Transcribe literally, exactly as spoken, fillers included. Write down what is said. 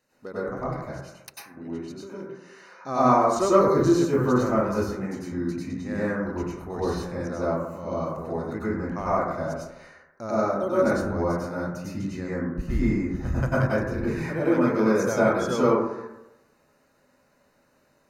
better podcast, which is good. Uh, so if this is your first time listening to T G M, which of course stands out uh, for the Goodman Podcast, uh, don't ask why it's not T G M P. I didn't like the way that sounded. So